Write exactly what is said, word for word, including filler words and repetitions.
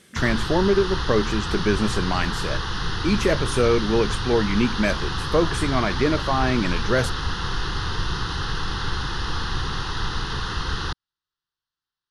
Transformative approaches to business and mindset. Each episode will explore unique methods, focusing on identifying and addressing